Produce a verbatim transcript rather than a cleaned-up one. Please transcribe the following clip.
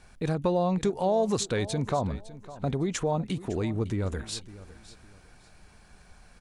It had belonged to all the states in common, and to each one equally with the others.